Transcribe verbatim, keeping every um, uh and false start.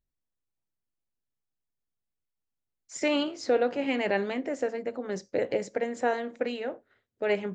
Sí, solo que generalmente ese aceite como es, pe- es prensado en frío, por ejemplo,